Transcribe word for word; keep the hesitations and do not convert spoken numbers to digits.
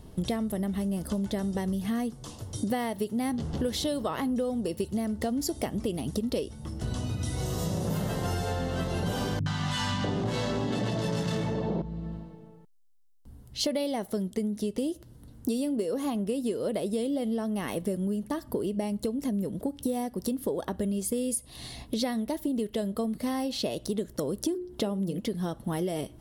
phần trăm vào năm hai nghìn không trăm ba mươi hai. Và Việt Nam, luật sư Võ An Đôn bị Việt Nam cấm xuất cảnh tị nạn chính trị. Sau đây là phần tin chi tiết. Những dân biểu hàng ghế giữa đã dấy lên lo ngại về nguyên tắc của Ủy ban chống tham nhũng quốc gia của chính phủ Albanese rằng các phiên điều trần công khai sẽ chỉ được tổ chức trong những trường hợp ngoại lệ.